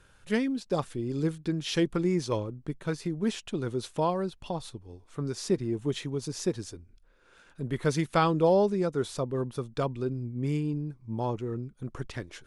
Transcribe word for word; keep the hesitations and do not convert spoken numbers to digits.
James Duffy lived in Chapelizod because he wished to live as far as possible from the city of which he was a citizen, and because he found all the other suburbs of Dublin mean, modern, and pretentious.